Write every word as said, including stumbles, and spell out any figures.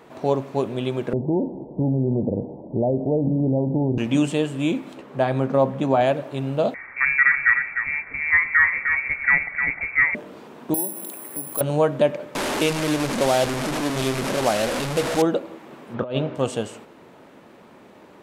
four millimeter to two millimeter. Likewise, we will have to reduce the diameter of the wire in the to to convert that ten millimeter wire into two millimeter wire in the cold drawing process.